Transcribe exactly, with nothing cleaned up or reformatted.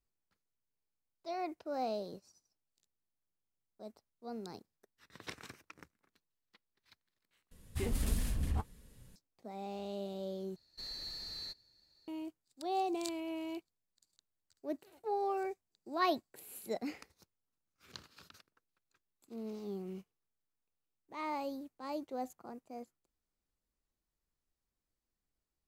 third place with one like. Place winner with four likes. mm. Bye. Bye, dress contest.